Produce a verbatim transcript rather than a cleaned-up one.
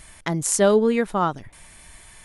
and so will your Father.